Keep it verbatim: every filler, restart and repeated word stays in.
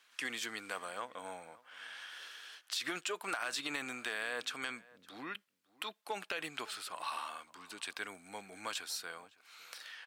기운이 좀 있나 봐요. 어. 지금 조금 나아지긴 했는데 처음엔 물 뚜껑 따림도 없어서 아 물도 제대로 못, 못 마셨어요.